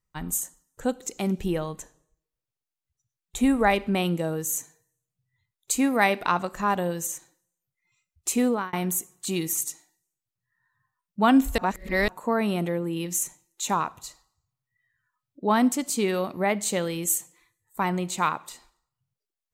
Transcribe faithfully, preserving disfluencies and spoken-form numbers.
cooked and peeled. Two ripe mangoes. Two ripe avocados. Two limes juiced. One third coriander leaves chopped. One to two red chilies finely chopped.